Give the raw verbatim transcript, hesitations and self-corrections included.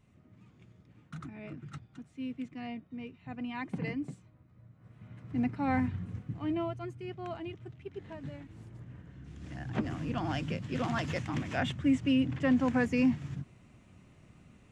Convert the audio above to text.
Alright, let's see if he's gonna make have any accidents in the car. Oh no, it's unstable. I need to put the pee-pee pad there. Yeah, I know, you don't like it. You don't like it. Oh my gosh, please be gentle, Pussy.